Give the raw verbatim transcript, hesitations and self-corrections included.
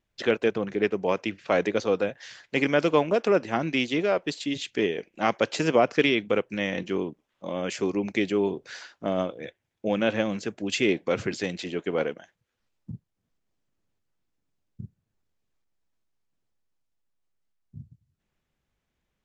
करते हैं तो उनके लिए तो बहुत ही फायदे का सौदा है। लेकिन मैं तो कहूंगा थोड़ा ध्यान दीजिएगा आप इस चीज पे। आप अच्छे से बात करिए एक बार अपने जो शोरूम के जो ओनर है उनसे पूछिए एक बार फिर से इन चीजों के बारे में।